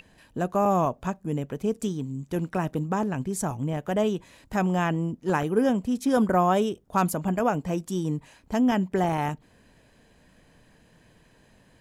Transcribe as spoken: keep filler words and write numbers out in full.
แล้วก็พักอยู่ในประเทศจีนจนกลายเป็นบ้านหลังที่สองเนี่ยก็ได้ทำงานหลายเรื่องที่เชื่อมร้อยความสัมพันธ์ระหว่างไทยจีนทั้งงานแปล